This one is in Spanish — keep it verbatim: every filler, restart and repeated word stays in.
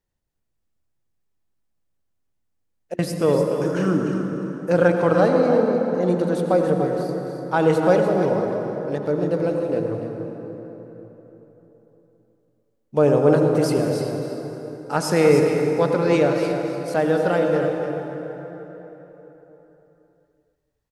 Esto, ¿recordáis en Into the Spider-Verse? Al Spider-Man le permite blanco y negro. Bueno, buenas noticias. Hace cuatro días salió tráiler